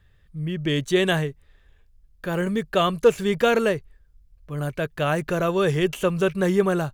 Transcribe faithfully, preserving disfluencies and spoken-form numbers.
मी बेचैन आहे, कारण मी काम तर स्वीकारलंय, पण आता काय करावं हेच समजत नाहीये मला.